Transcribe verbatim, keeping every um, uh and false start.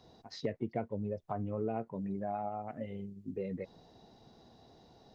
asiática, comida española, comida eh, de, de